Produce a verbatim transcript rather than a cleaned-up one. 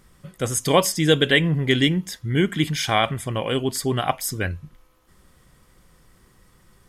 dass es trotz dieser Bedenken gelingt, möglichen Schaden von der Eurozone abzuwenden.